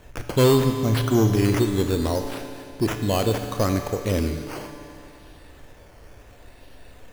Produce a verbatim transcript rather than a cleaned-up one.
To close with my school days at Rivermouth, this modest chronicle ends.